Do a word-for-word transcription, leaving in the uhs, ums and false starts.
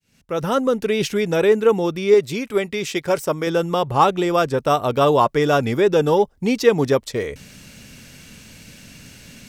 પ્રધાનમંત્રી શ્રી નરેન્દ્ર મોદીએ G twenty શિખર સંમેલનમાં ભાગ લેવા જતા અગાઉ આપેલા નિવેદનો નીચે મુજબ છે.